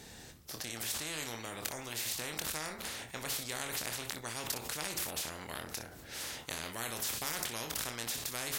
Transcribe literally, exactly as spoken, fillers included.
tot die investering om naar dat andere systeem te gaan en wat je jaarlijks eigenlijk überhaupt al kwijt was aan warmte. Ja, waar dat spaak loopt, gaan mensen twijfelen